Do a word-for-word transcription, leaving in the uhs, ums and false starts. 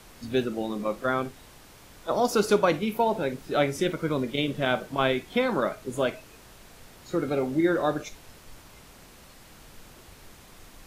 is visible in the above ground. And also, so by default, I can, see, I can see if I click on the game tab, my camera is like sort of at a weird arbitrary